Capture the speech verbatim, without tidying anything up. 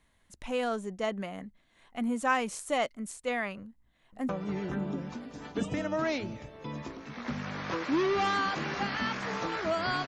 as pale as a dead man, and his eyes set and staring. And Miss Tina Marie, you are the